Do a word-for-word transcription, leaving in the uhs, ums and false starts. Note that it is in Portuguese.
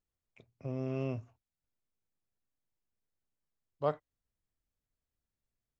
Hum, ba-